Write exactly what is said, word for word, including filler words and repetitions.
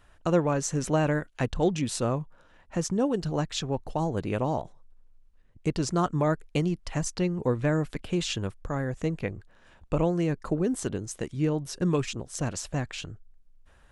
Otherwise, his latter, "I told you so," has no intellectual quality at all. It does not mark any testing or verification of prior thinking, but only a coincidence that yields emotional satisfaction.